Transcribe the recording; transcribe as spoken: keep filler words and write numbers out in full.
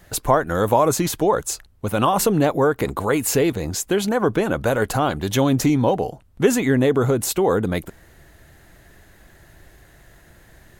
as partner of Odyssey Sports. With an awesome network and great savings, there's never been a better time to join T-Mobile. Visit your neighborhood store to make the